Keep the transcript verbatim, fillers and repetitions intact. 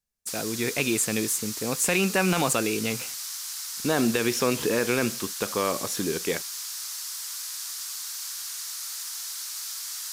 úgy egészen őszintén. Ott szerintem nem az a lényeg. Nem, de viszont erről nem tudtak a, a szülők.